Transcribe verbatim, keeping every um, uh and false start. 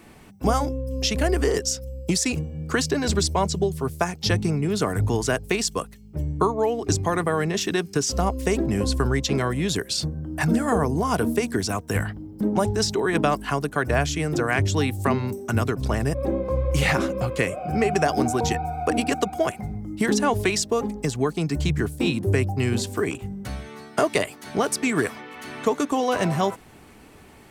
Well, she kind of is. You see, Kristen is responsible for fact-checking news articles at Facebook. Her role is part of our initiative to stop fake news from reaching our users. And there are a lot of fakers out there. Like this story about how the Kardashians are actually from another planet. Yeah, okay, maybe that one's legit, but you get the point. Here's how Facebook is working to keep your feed fake news free. Okay, let's be real. Coca-Cola and health